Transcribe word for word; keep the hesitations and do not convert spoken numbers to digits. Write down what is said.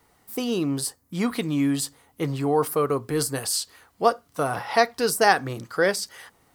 themes you can use in your photo business. What the heck does that mean, Chris?